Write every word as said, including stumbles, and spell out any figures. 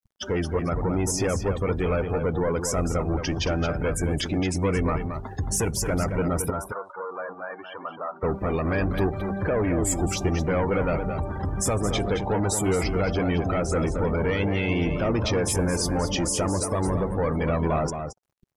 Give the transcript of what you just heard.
Izborna komisija potvrdila je pobedu Aleksandra Vučića na predsjedničkim izborima. Srpska napredna stranka osvojila je najviše mandata u parlamentu, kao i u Skupštini Beograda. Saznaćete kome su još građani ukazali poverenje i da li će S N S moći samostalno da formira vlast.